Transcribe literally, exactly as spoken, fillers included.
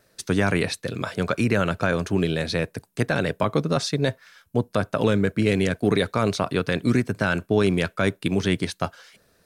järjestelmä, jonka ideana kai on suunnilleen se, että ketään ei pakoteta sinne, mutta että olemme pieniä kurja kansa, joten yritetään poimia kaikki musiikista